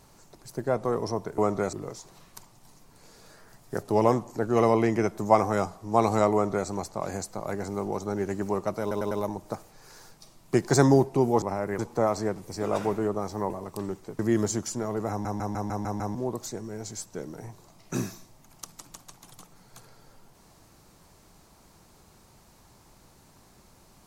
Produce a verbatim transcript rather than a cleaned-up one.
Pistäkää toi osoite luentoja ylös. Ja tuolla on näkyy olevan linkitetty vanhoja, vanhoja luentoja samasta aiheesta aikaisemmin vuosina. Niitäkin voi katsella, mutta pikkasen muuttuu vuosi vähän eri asiat, että siellä on voitu jotain sanoa lailla kuin nyt. Viime syksynä oli vähän, vähän, vähän, vähän, vähän muutoksia meidän systeemeihin.